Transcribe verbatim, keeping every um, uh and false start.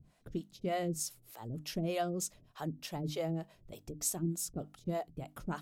creatures, fellow trails, hunt treasure, they dig sand sculpture, get crap